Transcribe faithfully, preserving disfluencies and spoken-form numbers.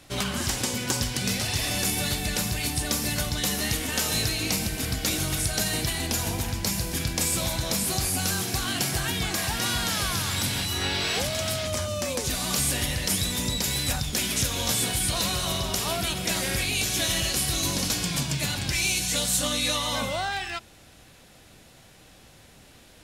Soy yo.